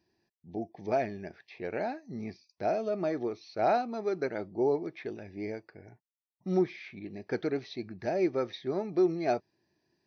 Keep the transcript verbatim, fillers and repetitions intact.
Буквально вчера не стало моего самого дорогого человека, мужчины, который всегда и во всем был мне